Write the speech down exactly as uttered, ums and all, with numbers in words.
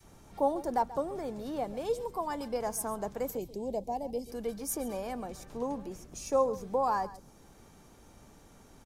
Por conta da pandemia, mesmo com a liberação da Prefeitura para abertura de cinemas, clubes, shows, boates,